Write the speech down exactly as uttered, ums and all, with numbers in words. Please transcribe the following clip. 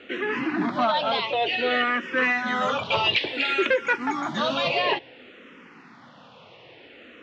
Like that. Oh my God.